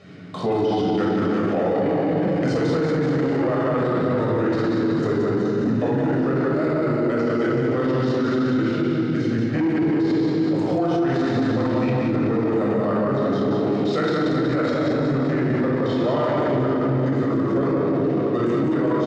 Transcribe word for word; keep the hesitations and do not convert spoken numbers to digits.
close to death and falling. It's like saying things that are not racist. It's like, are we afraid of that? That's the intellectual tradition. It's ridiculous. Of course, racism is much deeper than what we have in our racism. Sexism, yes, it's okay to be a lie. Things that are incredible. But if you look at our